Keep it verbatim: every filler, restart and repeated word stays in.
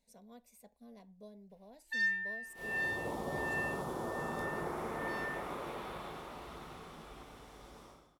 Faut savoir que si ça prend la bonne brosse, une brosse qui est...